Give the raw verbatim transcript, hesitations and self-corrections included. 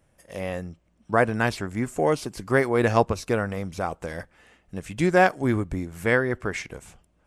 and write a nice review for us. It's a great way to help us get our names out there. And if you do that, we would be very appreciative.